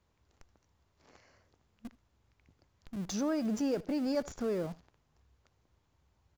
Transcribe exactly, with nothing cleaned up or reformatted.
джой где приветствую